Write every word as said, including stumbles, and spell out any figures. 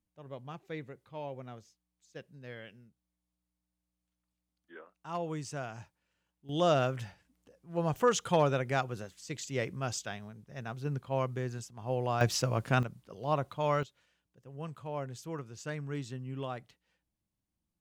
thought about my favorite car when I was sitting there, and yeah, I always uh, loved. Well, my first car that I got was a sixty-eight Mustang, when, and I was in the car business my whole life, so I kind of a lot of cars. But the one car, and it's sort of the same reason you liked